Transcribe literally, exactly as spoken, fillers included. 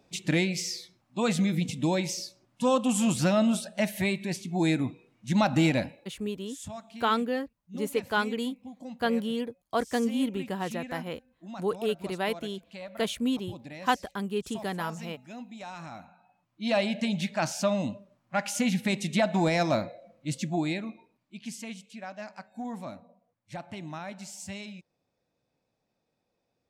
vinte e três, dois mil e vinte e dois, todos os anos é feito este bueiro de madeira. Kashmiri Kangar, जिसे कांगड़ी, कंगीड़ और कंगीर भी कहा जाता है, वो एक रिवायती कश्मीरी हथ अंगेठी का नाम है। E aí tem indicação para que seja feito de aduela este bueiro e que seja tirada a curva. Já tem mais de seis